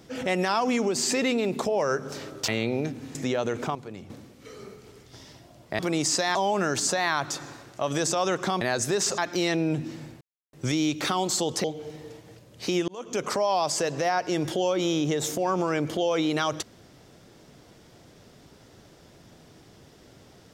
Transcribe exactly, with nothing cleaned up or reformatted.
And now he was sitting in court telling the other company. And the owner sat of this other company. As this sat in the council table, he looked across at that employee, his former employee, now